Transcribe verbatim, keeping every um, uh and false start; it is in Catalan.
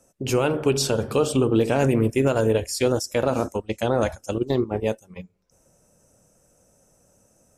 Joan Puigcercós l'obligà a dimitir de la direcció d'Esquerra Republicana de Catalunya immediatament.